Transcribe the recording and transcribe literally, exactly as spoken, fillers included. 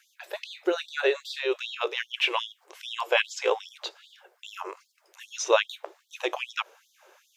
I think you really got into the, you know, the original, you know, Fantasy Elite. Um, it was like, I think one of the